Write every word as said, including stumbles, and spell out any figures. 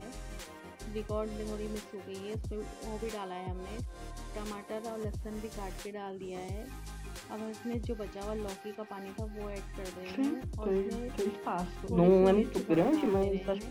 Record थोड़ी mix हो गई है, इसमें वो भी डाला है हमने। टमाटर और लहसुन भी काट के डाल दिया है। अब इसमें जो बचा हुआ लौकी का पानी था वो ऐड कर देंगे और इसमें